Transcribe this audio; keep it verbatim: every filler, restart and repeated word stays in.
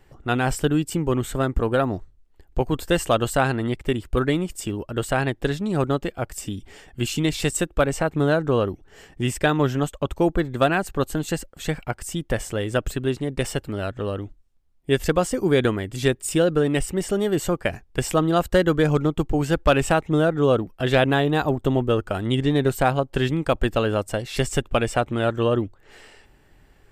na následujícím bonusovém programu. Pokud Tesla dosáhne některých prodejních cílů a dosáhne tržní hodnoty akcií vyšší než šest set padesát miliard dolarů, získá možnost odkoupit dvanáct procent všech akcií Tesly za přibližně deset miliard dolarů. Je třeba si uvědomit, že cíle byly nesmyslně vysoké. Tesla měla v té době hodnotu pouze padesát miliard dolarů a žádná jiná automobilka nikdy nedosáhla tržní kapitalizace šest set padesát miliard dolarů.